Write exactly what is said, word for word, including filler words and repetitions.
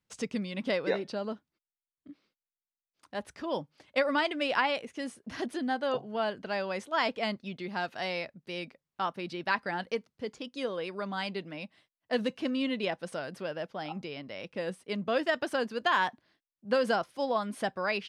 to communicate with yeah. each other. That's cool. It reminded me, I because that's another one that I always like, and you do have a big R P G background. It particularly reminded me of the community episodes where they're playing D and D, because in both episodes with that, those are full-on separation.